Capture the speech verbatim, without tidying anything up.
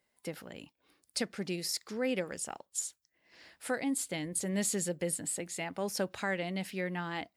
effectively to produce greater results. For instance, and this is a business example, so pardon if you're not